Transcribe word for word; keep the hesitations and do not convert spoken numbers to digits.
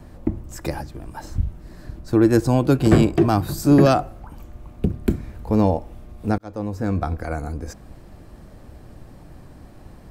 つけ始めます。それでその時にまあ普通はこの中戸の旋盤からなんです。